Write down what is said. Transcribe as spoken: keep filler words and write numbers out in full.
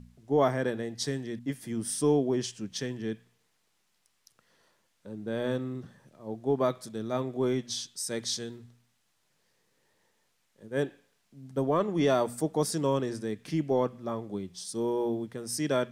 go ahead and then change it if you so wish to change it. And then I'll go back to the language section. And then the one we are focusing on is the keyboard language. So we can see that